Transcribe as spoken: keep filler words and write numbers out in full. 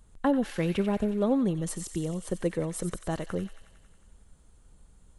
"I'm afraid you're rather lonely, Missus Beale," said the girl sympathetically.